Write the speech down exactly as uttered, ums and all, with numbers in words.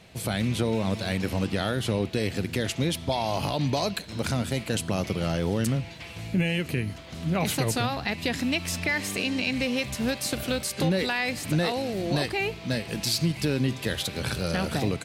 Fijn, zo aan het einde van het jaar, zo tegen de kerstmis. Bah, hambak. We gaan geen kerstplaten draaien, hoor je me? Nee, oké. Okay. Is dat zo? Heb je niks kerst in, in de hit Hutse Fluts toplijst? Nee, nee, oh, nee, oké. Okay. Nee, het is niet, uh, niet kersterig, uh, okay. Gelukkig.